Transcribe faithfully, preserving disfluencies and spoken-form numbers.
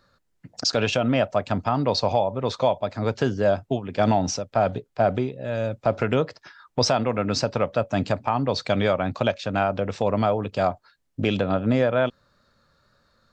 ska du köra en metakampanj då, så har vi då skapat kanske tio olika annonser per, per, eh, per produkt. Och sen då när du sätter upp detta en kampanj då, så kan du göra en collection ad där du får de här olika bilderna där nere.